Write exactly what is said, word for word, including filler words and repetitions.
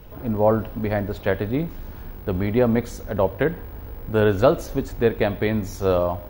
involved behind the strategy, the media mix adopted, the results which their campaigns uh,